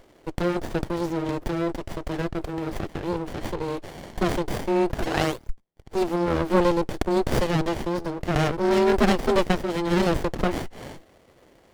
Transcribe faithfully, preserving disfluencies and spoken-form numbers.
peut-être plus de militants, et cetera. Quand on est au safari, donc ça c'est les cafés de sucre, ouais. Ils vont euh, voler les pique-niques, ce genre de choses. Donc euh, on a une interaction de façon générale assez proche.